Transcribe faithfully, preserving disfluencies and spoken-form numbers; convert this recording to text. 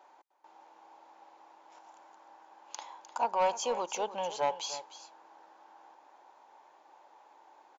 как войти в учетную запись